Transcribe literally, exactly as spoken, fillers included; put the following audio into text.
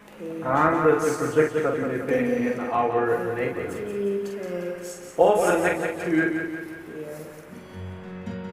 and to predictability in our neighborhood. Over the next two